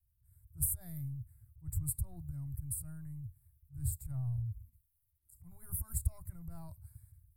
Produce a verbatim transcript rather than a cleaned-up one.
the saying which was told them concerning this child. When we were first talking about